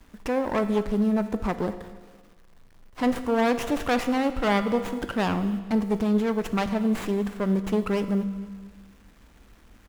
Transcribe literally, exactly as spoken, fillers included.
or the opinion of the public. Hence the large discretionary prerogatives of the Crown, and the danger which might have ensued from the too great lim-